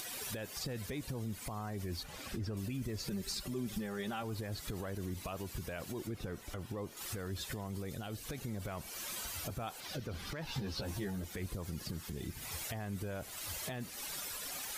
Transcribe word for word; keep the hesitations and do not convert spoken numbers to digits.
that said Beethoven five is, is elitist and exclusionary, and I was asked to write a rebuttal to that, which I, I wrote very strongly. And I was thinking about about the freshness I hear in a Beethoven symphony, and uh, and